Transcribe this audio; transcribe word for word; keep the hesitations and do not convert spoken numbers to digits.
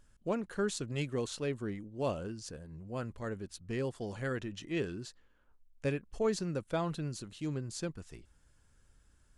One curse of Negro slavery was, and one part of its baleful heritage is, that it poisoned the fountains of human sympathy.